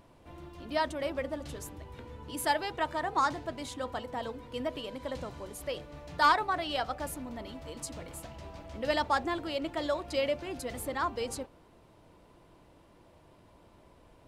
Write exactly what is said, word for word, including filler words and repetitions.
India today విడుదల చేసింది. ఈ సర్వే ప్రకారం ఆంధ్రప్రదేశ్లో ఫలితాలు కిందటి ఎన్నికలతో పోలిస్తే తారుమారయ్యే అవకాశం ఉందని తేల్చిపడేశాయి. రెండు వేల పద్నాలుగు ఎన్నికల్లో టీడీపీ, జనసేన, బీజేపీ